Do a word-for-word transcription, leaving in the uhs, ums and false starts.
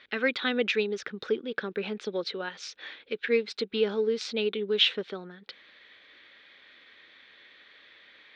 Every time a dream is completely comprehensible to us, it proves to be a hallucinated wish fulfillment.